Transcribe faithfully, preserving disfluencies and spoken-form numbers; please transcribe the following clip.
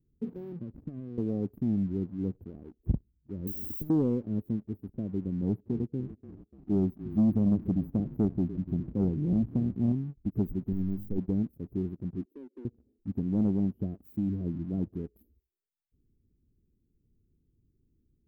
That's kind of what our team would look like. Right. Or, I think this is probably the most critical, is these are meant to be shot circles you can throw a one shot in, because the game is so dense. Like, here's a complete circle. You can run a one shot, see how you like it.